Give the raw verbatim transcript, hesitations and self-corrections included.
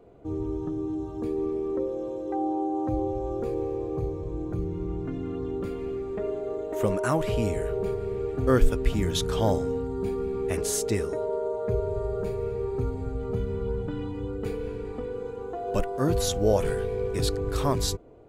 From out here, Earth appears calm and still. But Earth's water is constant.